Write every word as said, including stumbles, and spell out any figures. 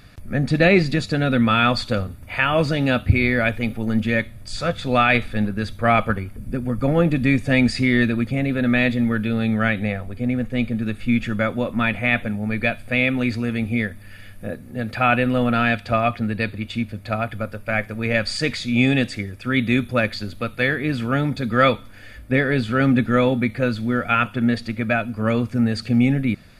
And today's just another milestone. Housing up here, I think, will inject such life into this property that we're going to do things here that we can't even imagine we're doing right now. We can't even think into the future about what might happen when we've got families living here. Uh, and Todd Enlow and I have talked, and the Deputy Chief have talked about the fact that we have six units here, three duplexes, but there is room to grow. There is room to grow because we're optimistic about growth in this community.